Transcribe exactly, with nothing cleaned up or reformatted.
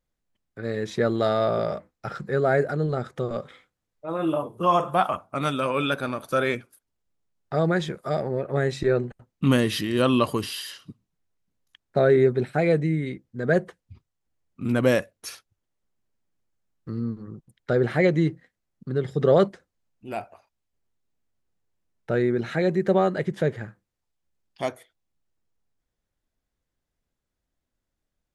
ماشي يلا. أخ... يلا عايز انا اللي هختار. انا اللي هختار بقى، انا اللي هقول لك انا اختار ايه. اه ماشي، اه ماشي يلا. ماشي يلا خش. طيب الحاجة دي نبات؟ نبات. مم. طيب الحاجة دي من الخضروات؟ لا. طيب الحاجة دي طبعا أكيد فاكهة. فاكهة.